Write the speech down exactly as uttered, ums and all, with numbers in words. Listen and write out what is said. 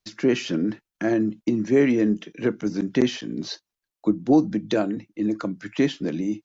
Administration and invariant representations could both be done in a computationally